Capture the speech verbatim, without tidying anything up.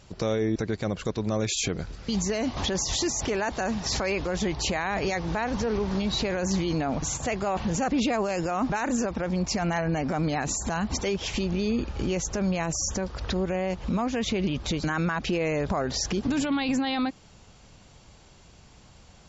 Tutaj, tak jak ja na przykład, odnaleźć siebie. Widzę przez wszystkie lata swojego życia, jak bardzo Lubnin się rozwinął. Z tego zapyziałego, bardzo prowincjonalnego miasta w tej chwili jest to miasto, które może się liczyć na mapie Polski. Dużo moich znajomych